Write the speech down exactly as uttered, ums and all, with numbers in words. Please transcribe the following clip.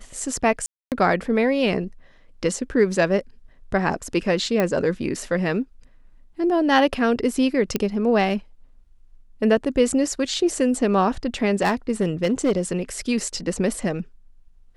suspects regard for Marianne, disapproves of it, perhaps because she has other views for him, and on that account is eager to get him away, and that the business which she sends him off to transact is invented as an excuse to dismiss him.